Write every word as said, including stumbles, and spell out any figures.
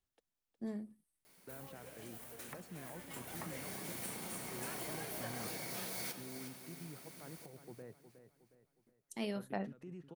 امم. ده مش عارفه ايه، بس ما يقعدش طول الوقت ثلاث سنين ويبتدي يحط عليك عقوبات. ايوه فعلا. فبتبتدي